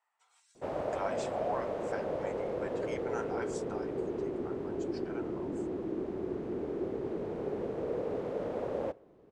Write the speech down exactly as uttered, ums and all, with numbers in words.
Gleichwohl fällt mir die übertriebene Lifestyle-Kritik an manchen Stellen auf.